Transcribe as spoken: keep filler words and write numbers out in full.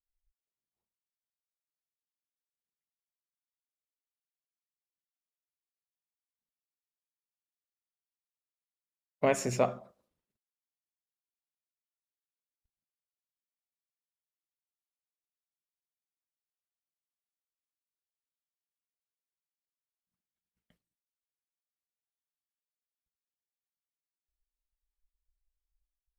Ouais, c'est ça.